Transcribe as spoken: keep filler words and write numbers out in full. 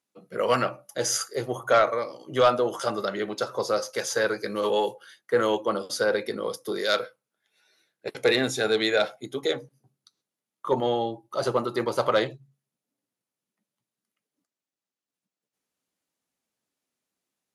Pero bueno, es, es buscar, yo ando buscando también muchas cosas que hacer, que nuevo, que nuevo conocer, que nuevo estudiar, experiencia de vida. ¿Y tú qué? ¿Cómo, hace cuánto tiempo estás por ahí?